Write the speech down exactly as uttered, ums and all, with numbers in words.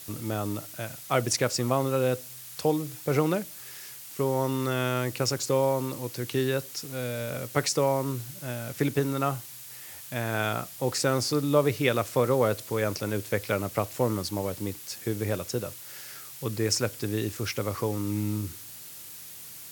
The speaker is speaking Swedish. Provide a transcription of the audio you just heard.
Men eh, arbetskraftsinvandrare tolv personer från eh, Kazakstan och Turkiet, eh, Pakistan, eh, Filippinerna. Eh, och sen så la vi hela förra året på egentligen utveckla den här plattformen som har varit mitt huvud hela tiden. Och det släppte vi i första version